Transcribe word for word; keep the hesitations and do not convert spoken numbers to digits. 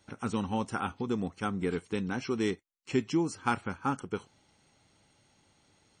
از آنها تعهد محکم گرفته نشده که جز حرف حق به